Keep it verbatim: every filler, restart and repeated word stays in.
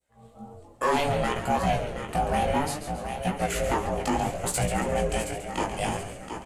Hay un arco de novelas en versión posteriormente cambiado.